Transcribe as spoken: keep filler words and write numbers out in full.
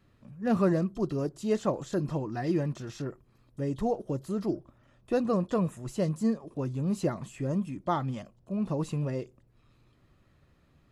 任何人不得接受渗透来源指示、委托或资助、捐赠政府现金或影响选举、罢免、公投行为。